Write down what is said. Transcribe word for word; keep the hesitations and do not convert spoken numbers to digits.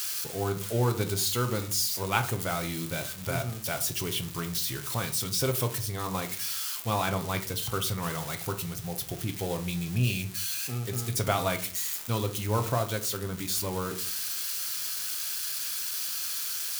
or or the disturbance or lack of value that that, mm-hmm. that situation brings to your client. So instead of focusing on like, well, I don't like this person, or I don't like working with multiple people, or me, me, me, mm-hmm. it's it's about like, no, look, your projects are going to be slower.